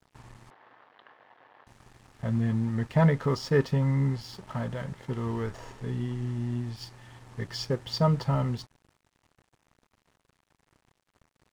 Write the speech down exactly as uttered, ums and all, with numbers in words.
And then mechanical settings, I don't fiddle with these, except sometimes